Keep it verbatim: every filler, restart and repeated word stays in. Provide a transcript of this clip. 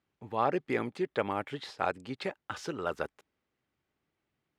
وارٕ پیمتہِ ٹماٹرٕچ سادٕگی چھےٚ اصل لذت ۔